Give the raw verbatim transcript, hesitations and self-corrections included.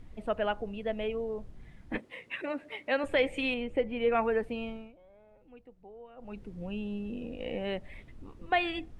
só pela comida, meio... eu não sei se você diria uma coisa assim, muito boa, muito ruim, é... mas